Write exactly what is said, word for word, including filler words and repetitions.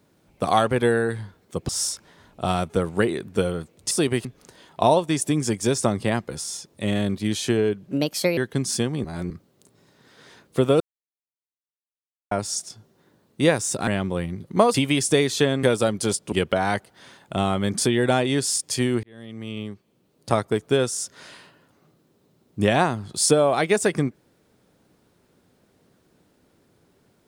the arbiter, the uh, the ra- the sleeping. All of these things exist on campus, and you should make sure you're consuming them. For those, yes, I'm rambling. Most T V station, because I'm just get back, um, and so you're not used to hearing me talk like this. Yeah, so I guess I can.